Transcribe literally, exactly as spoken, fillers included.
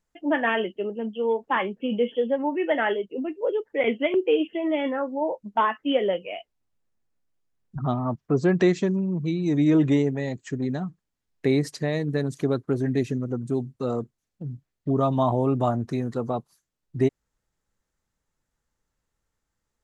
बना लेती हूँ, मतलब जो फैंसी डिशेस है वो भी बना लेती हूँ, बट वो जो प्रेजेंटेशन है ना वो बात ही अलग है। हाँ, प्रेजेंटेशन ही रियल गेम है एक्चुअली ना। टेस्ट है, देन उसके बाद प्रेजेंटेशन, मतलब जो अ, पूरा माहौल बांधती है, मतलब आप